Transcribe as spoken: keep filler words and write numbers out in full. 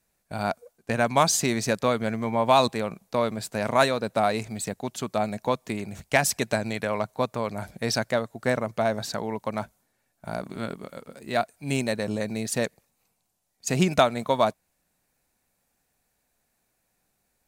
ää, tehdään massiivisia toimia nimenomaan valtion toimesta ja rajoitetaan ihmisiä, kutsutaan ne kotiin, käsketään niiden olla kotona, ei saa käydä kuin kerran päivässä ulkona ää, ja niin edelleen, niin se, se hinta on niin kova.